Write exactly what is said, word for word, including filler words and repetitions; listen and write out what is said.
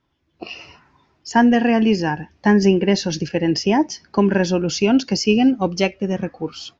S'han de realitzar tant ingressos diferenciats com resolucions que siguen objecte de recurs.